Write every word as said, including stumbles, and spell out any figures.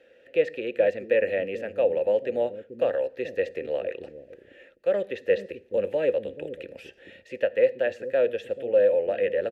Keski-ikäisen perheenisän kaulavaltimoa karootistestin lailla. Karootistesti on vaivaton tutkimus. Sitä tehtäessä käytössä tulee olla edellä